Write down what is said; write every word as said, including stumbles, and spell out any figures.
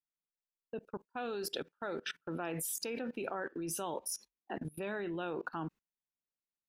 The proposed approach provides state-of-the-art results at very low complexity.